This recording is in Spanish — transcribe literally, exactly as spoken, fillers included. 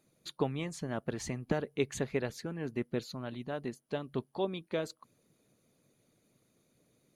comienzan a presentar exageraciones de personalidades tanto cómicas como